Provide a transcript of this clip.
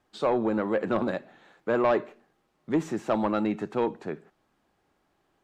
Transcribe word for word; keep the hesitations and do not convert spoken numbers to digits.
soul winner written on it. They're like, this is someone I need to talk to.